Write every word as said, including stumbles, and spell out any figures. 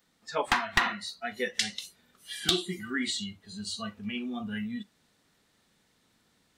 tell from my hands, I get like filthy greasy because it's like the main one that I use.